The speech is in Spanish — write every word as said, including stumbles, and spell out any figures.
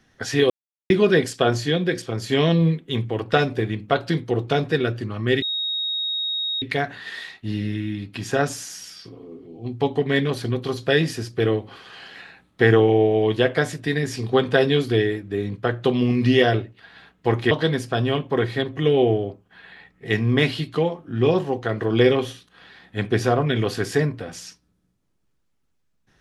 Sí, o- digo de expansión, de expansión importante, de impacto importante en Latinoamérica y quizás uh, un poco menos en otros países, pero, pero ya casi tiene cincuenta años de, de impacto mundial, porque rock en español, por ejemplo, en México, los rock and rolleros empezaron en los sesentas.